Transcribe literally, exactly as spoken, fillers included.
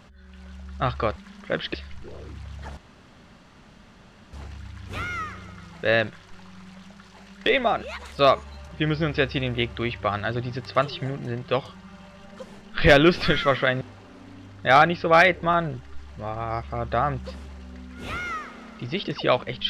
Ach Gott, bleib stehen. Bäm. Hey Mann! So, wir müssen uns jetzt hier den Weg durchbahnen. Also diese zwanzig Minuten sind doch realistisch wahrscheinlich. Ja, nicht so weit, Mann. Boah, verdammt. Die Sicht ist hier auch echt